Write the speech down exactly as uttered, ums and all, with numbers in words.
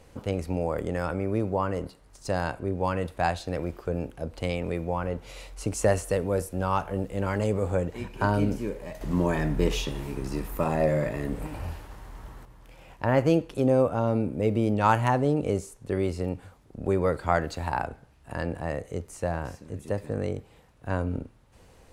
things more, you know. I mean, we wanted uh, we wanted fashion that we couldn't obtain. We wanted success that was not in, in our neighborhood. It, it um, gives you more ambition. It gives you fire, and and I think, you know, um, maybe not having is the reason we work harder to have, and uh, it's uh, it's definitely. Um,